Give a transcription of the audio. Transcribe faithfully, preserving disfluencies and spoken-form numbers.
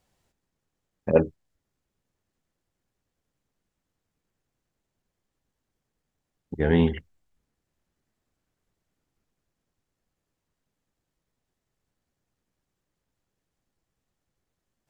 حلو. جميل.